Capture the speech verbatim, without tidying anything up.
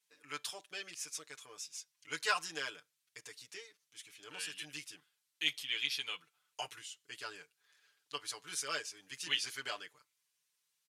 le trente mai mille sept cent quatre-vingt-six. Le cardinal est acquitté, puisque finalement euh, c'est une victime. Et qu'il est riche et noble. En plus, et cardinal. Non, puis en plus, c'est vrai, c'est une victime, oui. Il s'est fait berner, quoi.